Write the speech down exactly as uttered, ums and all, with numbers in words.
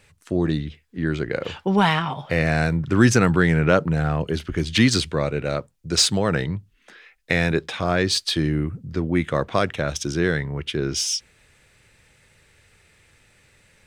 forty years ago. Wow. And the reason I'm bringing it up now is because Jesus brought it up this morning, and it ties to the week our podcast is airing, which is